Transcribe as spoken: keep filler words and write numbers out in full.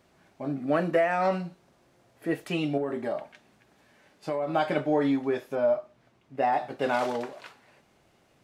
One, one down, fifteen more to go. So I'm not going to bore you with uh, that, but then I will